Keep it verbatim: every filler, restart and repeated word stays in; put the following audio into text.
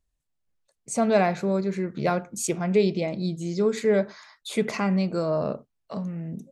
相对来说就是比较喜欢这一点，以及就是去看那个嗯